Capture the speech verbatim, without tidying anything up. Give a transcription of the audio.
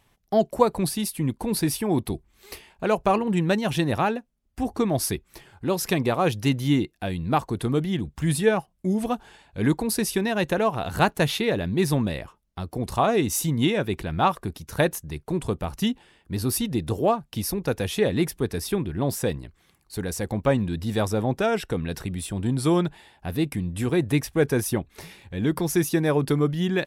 En quoi consiste une concession auto ? Alors parlons d'une manière générale. Pour commencer, lorsqu'un garage dédié à une marque automobile ou plusieurs ouvre, le concessionnaire est alors rattaché à la maison mère. Un contrat est signé avec la marque qui traite des contreparties, mais aussi des droits qui sont attachés à l'exploitation de l'enseigne. Cela s'accompagne de divers avantages comme l'attribution d'une zone avec une durée d'exploitation. Le concessionnaire automobile